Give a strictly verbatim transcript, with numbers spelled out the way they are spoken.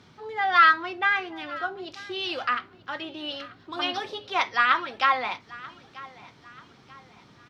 มึงจะล้างไม่ได้ยังไงมันก็มีที่อยู่อะเอาดีๆมึงเองก็ขี้เกียจล้างเหมือนกันแหละ